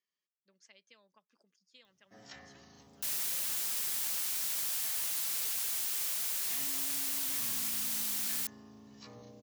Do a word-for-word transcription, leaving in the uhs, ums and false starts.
Donc ça a été encore plus compliqué en termes de tension.